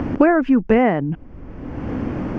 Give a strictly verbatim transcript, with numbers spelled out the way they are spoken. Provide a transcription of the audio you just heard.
Where have you been?